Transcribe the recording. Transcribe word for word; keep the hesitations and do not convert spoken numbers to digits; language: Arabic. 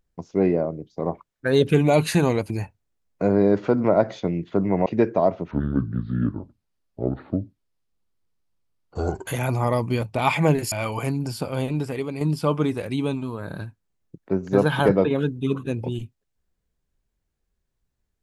مصرية يعني بصراحة. اي فيلم اكشن ولا كده؟ آه، فيلم أكشن، فيلم أكيد أنت عارفه، فيلم الجزيرة، عارفه؟ يا نهار ابيض، ده احمد الس- وهند ص- هند تقريبا، هند صبري تقريبا، وكذا بالظبط حد كده. جامد جدا فيه.